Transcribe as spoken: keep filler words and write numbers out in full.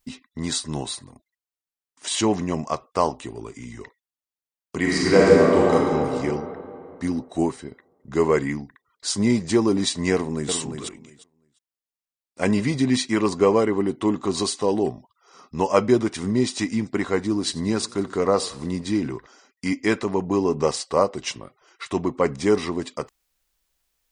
и несносным. Все в нем отталкивало ее. При взгляде на то, как он ел, пил кофе, говорил, с ней делались нервные судороги. Они виделись и разговаривали только за столом, но обедать вместе им приходилось несколько раз в неделю, и этого было достаточно, чтобы поддерживать отношения.